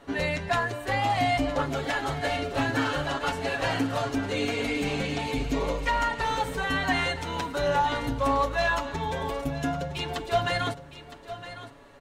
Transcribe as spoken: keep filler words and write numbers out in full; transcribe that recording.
Me cansé cuando ya no tenga nada más que ver contigo. Ya no seré tu blanco de amor.